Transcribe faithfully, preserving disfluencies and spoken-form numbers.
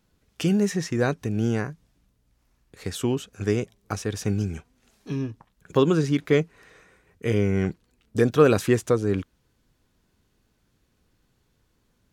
¿Qué necesidad tenía Jesús de hacerse niño? Mm. Podemos decir que eh, dentro de las fiestas del